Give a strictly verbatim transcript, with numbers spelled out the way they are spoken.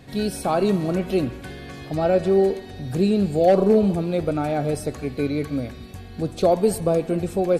की सारी मॉनिटरिंग, हमारा जो ग्रीन वॉर रूम हमने बनाया है सेक्रेटेरिएट में, वो चौबीस बाई चौबीस बाई